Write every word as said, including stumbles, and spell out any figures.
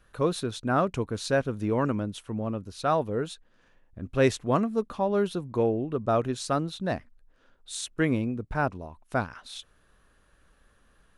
Croesus now took a set of the ornaments from one of the salvers, and placed one of the collars of gold about his son's neck, springing the padlock fast.